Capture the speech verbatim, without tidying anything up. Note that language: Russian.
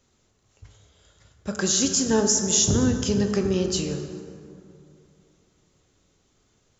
покажите нам смешную кинокомедию